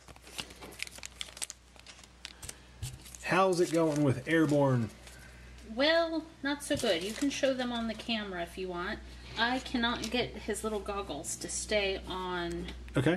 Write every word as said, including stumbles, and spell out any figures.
How's it going with Airborne? Well, not so good. You can show them on the camera if you want. I cannot get his little goggles to stay on. Okay.